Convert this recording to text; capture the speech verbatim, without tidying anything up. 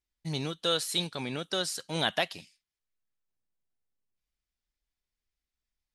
Minutos, cinco minutos, un ataque.